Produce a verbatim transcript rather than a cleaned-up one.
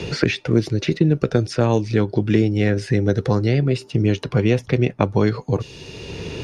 Существует значительный потенциал для углубления взаимодополняемости между повестками обоих органов.